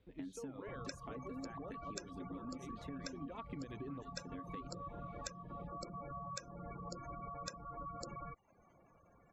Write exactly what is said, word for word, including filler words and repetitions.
And so, so rare, despite the fact that he was a Roman centurion, documented in the to their fate.